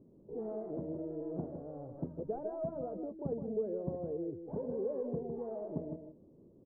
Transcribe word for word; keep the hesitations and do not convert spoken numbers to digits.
Jarawa ga to point mo yo eh.